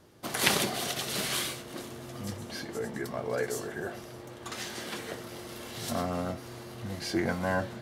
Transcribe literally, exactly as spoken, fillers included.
Let's see if I can get my light over here. Uh, let me see in there.